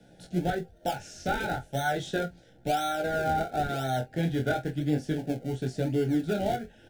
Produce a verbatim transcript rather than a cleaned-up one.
que vai passar a faixa para a candidata que venceu o concurso esse ano dois mil e dezenove.